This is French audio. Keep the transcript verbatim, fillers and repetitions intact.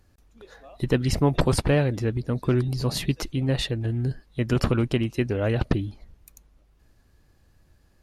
L'établissement prospère et les habitants colonisent ensuite Innashannon et d'autres localités de l'arrière-pays.